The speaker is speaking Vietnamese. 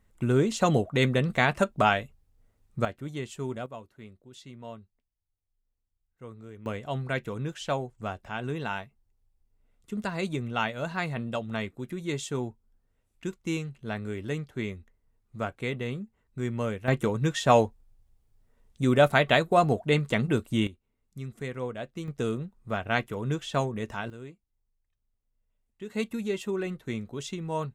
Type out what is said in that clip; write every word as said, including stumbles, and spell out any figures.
lưới sau một đêm đánh cá thất bại, và Chúa Giêsu đã vào thuyền của Simon. Rồi người mời ông ra chỗ nước sâu và thả lưới lại. Chúng ta hãy dừng lại ở hai hành động này của Chúa Giêsu. Trước tiên là người lên thuyền, và kế đến người mời ra chỗ nước sâu. Dù đã phải trải qua một đêm chẳng được gì, nhưng Phêrô đã tin tưởng và ra chỗ nước sâu để thả lưới. Trước hết Chúa Giêsu lên thuyền của Simon